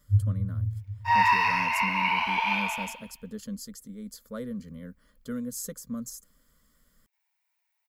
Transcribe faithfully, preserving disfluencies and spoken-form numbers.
twenty-ninth. When she arrives, Mann will be I S S Expedition sixty-eight's flight engineer during a six-month